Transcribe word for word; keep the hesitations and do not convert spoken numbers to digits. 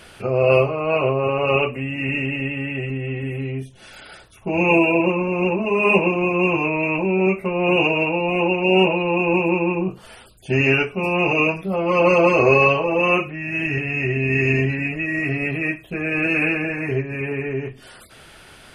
Abis scuto circumdabite